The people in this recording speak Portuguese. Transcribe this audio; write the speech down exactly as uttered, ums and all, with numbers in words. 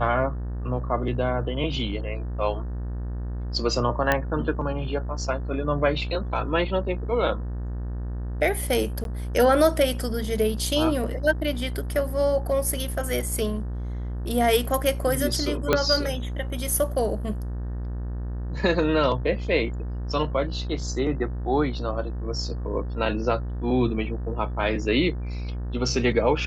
tá no cabo da, da energia, né? Então, se você não conecta, não tem como a energia passar, então ele não vai esquentar, mas não tem problema. Perfeito. Eu anotei tudo direitinho, tá? Eu acredito que eu vou conseguir fazer sim. E aí, qualquer coisa Isso, eu te ligo você... novamente para pedir socorro. Não, perfeito. Só não pode esquecer depois, na hora que você for finalizar tudo, mesmo com o rapaz aí, de você ligar os